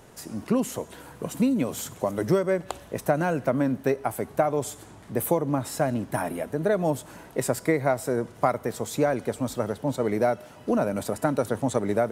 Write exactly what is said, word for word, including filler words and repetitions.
Incluso los niños, cuando llueve, están altamente afectados de forma sanitaria. Tendremos esas quejas, eh, parte social, que es nuestra responsabilidad, una de nuestras tantas responsabilidades.